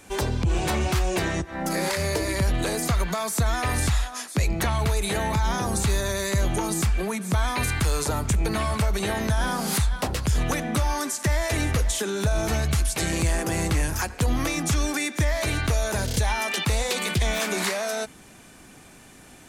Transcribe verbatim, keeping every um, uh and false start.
Yeah, let's talk about sounds. Make our way to your house, yeah. Once we bounce, cause I'm tripping on rubbing your nouns. We're going steady, but your lover keeps DMing ya. I don't mean to be petty, but I doubt that they can handle ya.